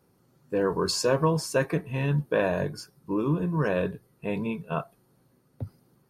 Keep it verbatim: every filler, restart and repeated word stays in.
There were several second-hand bags, blue and red, hanging up.